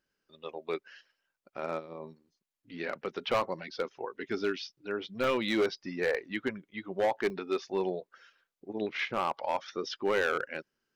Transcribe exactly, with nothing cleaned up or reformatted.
in the middle, but um, yeah, but the chocolate makes up for it because there's there's no U S D A. You can you can walk into this little little shop off the square and